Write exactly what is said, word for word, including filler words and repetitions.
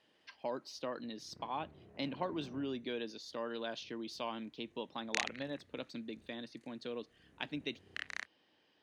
Hart starting his spot. And Hart was really good as a starter last year. We saw him capable of playing a lot of minutes, put up some big fantasy point totals. I think that